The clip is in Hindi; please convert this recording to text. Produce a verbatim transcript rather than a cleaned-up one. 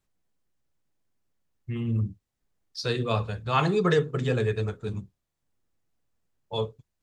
हम्म। सही बात है, गाने भी बड़े बढ़िया लगे थे मेरे को। और